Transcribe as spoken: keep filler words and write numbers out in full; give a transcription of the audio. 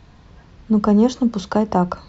ну конечно пускай так